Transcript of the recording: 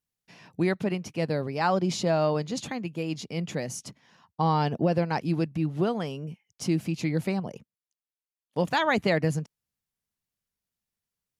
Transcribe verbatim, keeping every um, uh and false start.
We are putting together a reality show and just trying to gauge interest on whether or not you would be willing to feature your family. Well, if that right there doesn't